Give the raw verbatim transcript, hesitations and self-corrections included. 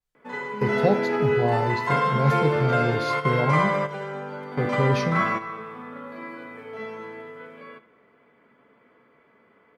The text implies that method handles scaling, quotation,